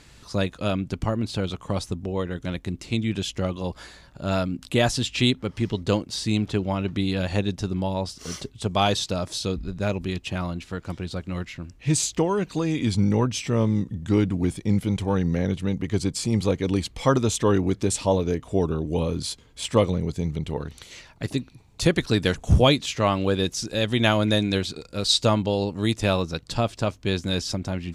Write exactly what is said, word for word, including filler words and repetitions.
Looks like um, department stores across the board are going to continue to struggle. Um, gas is cheap, but people don't seem to want to be uh, headed to the malls to, to buy stuff, so th- that'll be a challenge for companies like Nordstrom. Historically, is Nordstrom good with inventory management? Because it seems like at least part of the story with this holiday quarter was struggling with inventory. I think typically they're quite strong with it. Every now and then there's a stumble. Retail is a tough, tough business. Sometimes you